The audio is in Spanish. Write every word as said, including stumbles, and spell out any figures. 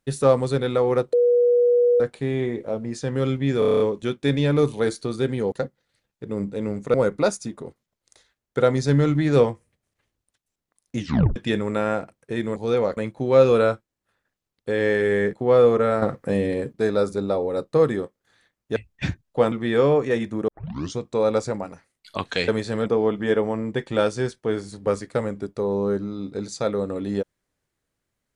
Estábamos en el laboratorio que a mí se me olvidó, yo tenía los restos de mi boca en un, en un frasco de plástico, pero a mí se me olvidó y yo tiene una, en un ojo de vaca, una incubadora, eh, incubadora eh, de las del laboratorio. Y cuando olvidó y ahí duró incluso toda la semana. Ok. A mí se me volvieron de clases, pues básicamente todo el, el salón olía.